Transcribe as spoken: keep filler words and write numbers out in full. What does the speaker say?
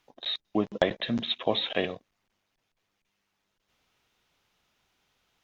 With items for sale.